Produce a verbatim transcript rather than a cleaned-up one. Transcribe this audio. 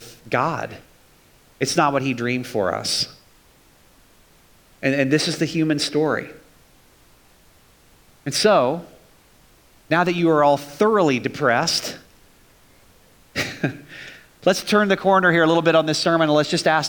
God. It's not what he dreamed for us. And, and this is the human story. And so, now that you are all thoroughly depressed, let's turn the corner here a little bit on this sermon and let's just ask